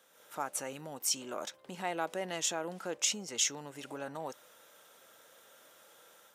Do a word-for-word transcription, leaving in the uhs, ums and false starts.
fața emoțiilor. Mihaela Peneș aruncă cincizeci și unu virgulă nouă